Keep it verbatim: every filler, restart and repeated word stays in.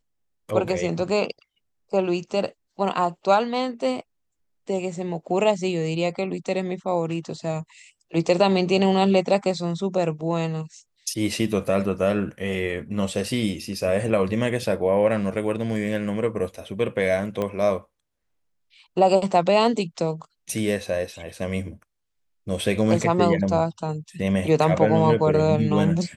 Ok. porque siento que, que Luíter, bueno, actualmente, de que se me ocurra así, yo diría que Luíter es mi favorito, o sea, Luíter también tiene unas letras que son súper buenas. Sí, sí, total, total. Eh, no sé si, si sabes, la última que sacó ahora, no recuerdo muy bien el nombre, pero está súper pegada en todos lados. La que está pegada en TikTok, Sí, esa, esa, esa misma. No sé cómo es que esa se me gusta llama. bastante. Se me Yo escapa el tampoco me nombre, pero es acuerdo del muy buena. nombre.